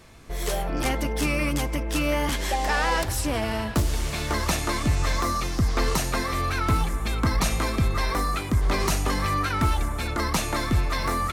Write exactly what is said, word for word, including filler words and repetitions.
Не такие, не такие, как все.